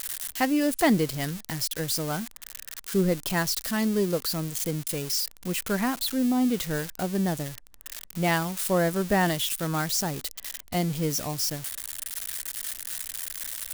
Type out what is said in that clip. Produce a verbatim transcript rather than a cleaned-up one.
"Have you offended him?" asked Ursula, who had cast kindly looks on the thin face, which perhaps reminded her of another, now forever banished from our sight, and his also.